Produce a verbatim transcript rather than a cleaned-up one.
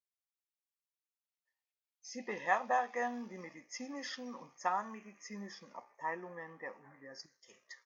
Sie beherbergen die medizinischen und zahnmedizinischen Abteilungen der Universität.